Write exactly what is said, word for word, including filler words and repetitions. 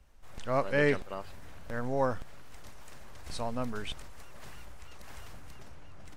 Oh, hey, they're in war. It's all numbers.